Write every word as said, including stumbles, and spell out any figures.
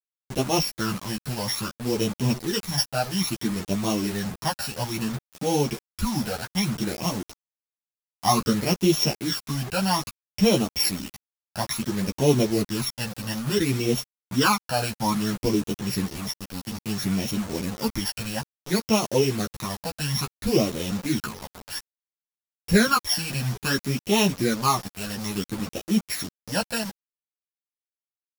vastaan oli tulossa vuoden tuhatyhdeksänsataaviisikymmentä mallinen kaksiovinen Ford Tudor henkilöauto. Auton ratissa istui Donald Turnipseed, kaksikymmentäkolmevuotias entinen merimies ja Kalifornian polyteknisen instituutin ensimmäisen vuoden opiskelija, joka oli matkalla kotiinsa tuleveen viikonlopuksi. Turnipseedin täytyi kääntyä valtateille neljäkymmentäyksi, joten